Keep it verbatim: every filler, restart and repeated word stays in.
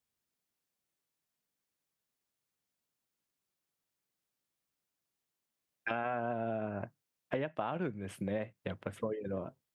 ああ、あ、やっぱあるんですね、やっぱそういうのは。